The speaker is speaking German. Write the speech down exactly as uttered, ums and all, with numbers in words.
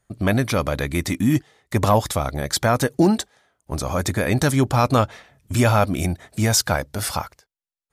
Manager bei der G T Ü, Gebrauchtwagen-Experte und unser heutiger Interviewpartner. Wir haben ihn via Skype befragt.